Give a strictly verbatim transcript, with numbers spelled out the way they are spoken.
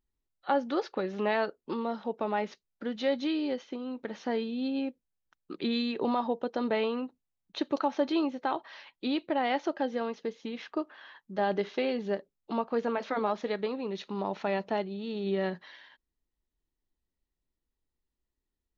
As duas coisas, né? Uma roupa mais pro dia a dia, assim, pra sair, e uma roupa também, tipo calça jeans e tal. E pra essa ocasião em específico da defesa, uma coisa mais formal seria bem-vinda, tipo uma alfaiataria.